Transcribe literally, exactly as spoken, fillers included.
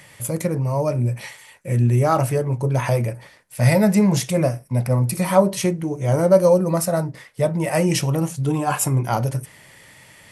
فاكر ان هو اللي, اللي يعرف يعمل كل حاجه. فهنا دي المشكله، انك لما تيجي تحاول تشده، يعني انا باجي اقول له مثلا يا ابني اي شغلانه في الدنيا احسن من قعدتك